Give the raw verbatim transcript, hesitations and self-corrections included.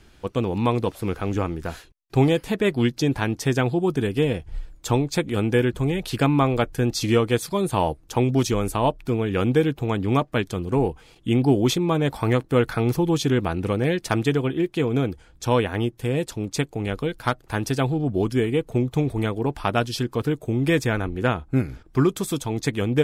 어떤 원망도 없음을 강조합니다. 동해 태백 울진 단체장 후보들에게 정책 연대를 통해 기간망 같은 지역의 수건사업, 정부 지원사업 등을 연대를 통한 융합발전으로 인구 오십만의 광역별 강소도시를 만들어낼 잠재력을 일깨우는 저양이태의 정책 공약을 각 단체장 후보 모두에게 공통 공약으로 받아주실 것을 공개 제안합니다. 음. 블루투스 정책 연대